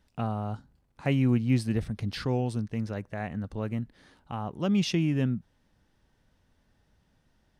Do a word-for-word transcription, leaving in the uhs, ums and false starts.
uh, how you would use the different controls and things like that in the plugin. Uh, let me show you them